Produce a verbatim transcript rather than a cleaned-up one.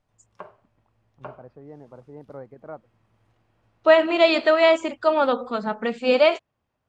Me parece bien, me parece bien, pero ¿de qué trata? Pues mira, yo te voy a decir como dos cosas. ¿Prefieres